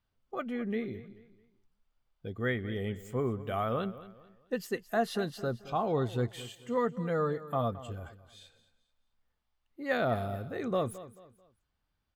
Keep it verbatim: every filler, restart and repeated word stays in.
What do you need? The gravy ain't food, darling. It's the essence that powers extraordinary objects. Yeah, they love